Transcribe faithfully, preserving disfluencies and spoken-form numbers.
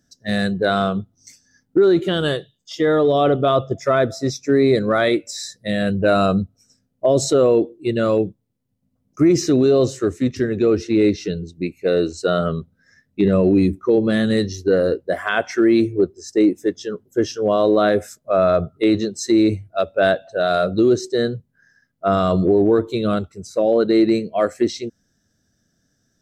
and um, really kind of share a lot about the tribe's history and rights, and um, also, you know, grease the wheels for future negotiations, because, um, you know, we've co-managed the, the hatchery with the State Fish and, Fish and Wildlife uh, Agency up at uh, Lewiston. Um, we're working on consolidating our fishing